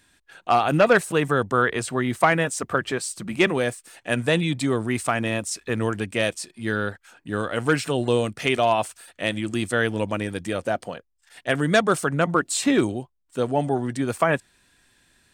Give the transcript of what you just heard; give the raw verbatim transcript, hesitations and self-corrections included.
Uh, another flavor of B R R R R is where you finance the purchase to begin with, and then you do a refinance in order to get your your original loan paid off, and you leave very little money in the deal at that point. And remember, for number two, the one where we do the finance,